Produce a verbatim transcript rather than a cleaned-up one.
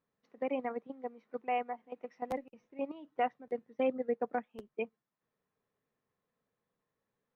erinevaid hingamisprobleeme, näiteks allergilist riniiti, astmatemfüseemi või ka bronhiiti.